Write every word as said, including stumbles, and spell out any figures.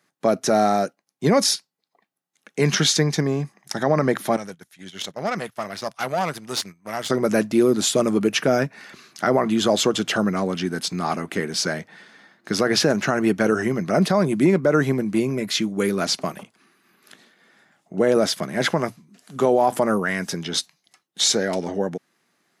But, uh, you know what's interesting to me? Like, I want to make fun of the diffuser stuff. I want to make fun of myself. I wanted to, listen, when I was talking about that dealer, the son of a bitch guy, I wanted to use all sorts of terminology that's not okay to say. Because like I said, I'm trying to be a better human. But I'm telling you, being a better human being makes you way less funny. Way less funny. I just want to go off on a rant and just say all the horrible